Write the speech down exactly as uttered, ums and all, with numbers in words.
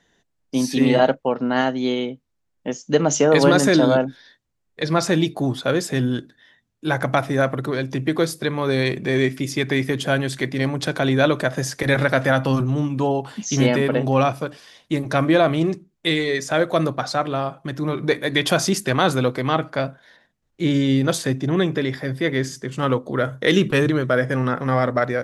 Sí, intimidar por nadie. Es demasiado es bueno más el el, chaval. es más el I Q, ¿sabes? El, la capacidad, porque el típico extremo de, de diecisiete, dieciocho años que tiene mucha calidad, lo que hace es querer regatear a todo el mundo y meter un Siempre. golazo. Y en cambio, Lamine eh, sabe cuándo pasarla, mete uno, de, de hecho, asiste más de lo que marca. Y no sé, tiene una inteligencia que es, es una locura. Él y Pedri me parecen una, una barbaridad.